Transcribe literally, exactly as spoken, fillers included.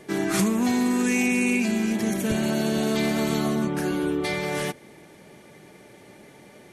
呼应的祷告。